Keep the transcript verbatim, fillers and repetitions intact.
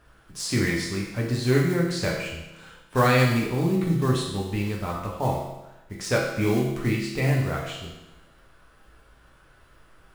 Seriously, I deserve your exception, for I am the only conversable being about the hall, except the old priest and Rashleigh.